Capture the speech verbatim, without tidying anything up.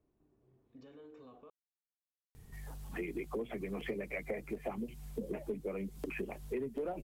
Jalan Kelapa. Sí, de cosas que no sea la que acá expresamos, la aspecto institucional. Electoral,